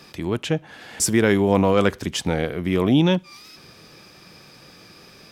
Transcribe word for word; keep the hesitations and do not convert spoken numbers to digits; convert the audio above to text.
ti uveče. Sviraju ono električne violine.